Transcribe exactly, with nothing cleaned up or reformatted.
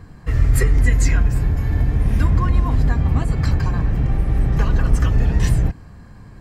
全然違うんです。どこにも負担がまずかからない。だから使ってるんです。